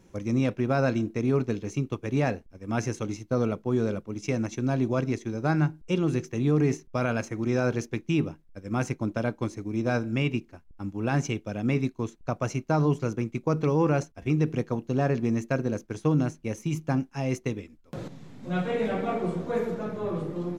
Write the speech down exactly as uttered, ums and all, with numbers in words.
guardianía privada al interior del recinto ferial. Además, se ha solicitado el apoyo de la Policía Nacional y Guardia Ciudadana en los exteriores para la seguridad respectiva. Además, se contará con seguridad médica, ambulancia y paramédicos capacitados las veinticuatro horas a fin de precautelar el bienestar de las personas que asistan a este evento. Una feria en la cual, por supuesto, están todos los productos